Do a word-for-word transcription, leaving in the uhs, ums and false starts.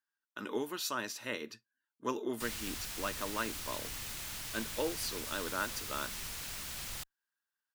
An oversized head will overheat like a light bulb. And also, I would add to that,